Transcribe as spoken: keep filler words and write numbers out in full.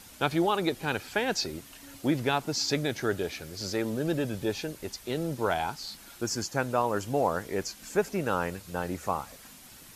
Now, if you want to get kind of fancy, we've got the Signature Edition. This is a limited edition. It's in brass. This is ten dollars more. It's fifty-nine ninety-five.